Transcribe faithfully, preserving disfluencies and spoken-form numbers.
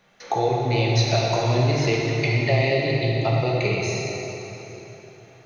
Code names are commonly set entirely in uppercase.